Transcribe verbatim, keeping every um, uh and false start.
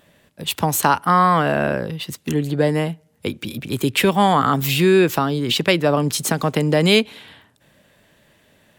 Je pense à un, euh, je sais plus, le Libanais. Il, il était écœurant, un vieux, enfin, je sais pas, il devait avoir une petite cinquantaine d'années.